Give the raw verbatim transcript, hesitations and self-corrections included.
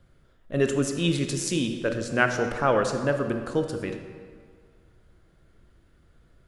and it was easy to see that his natural powers had never been cultivated.